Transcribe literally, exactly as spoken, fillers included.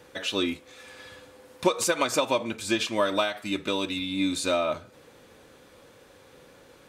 Actually put set myself up in a position where I lack the ability to use uh,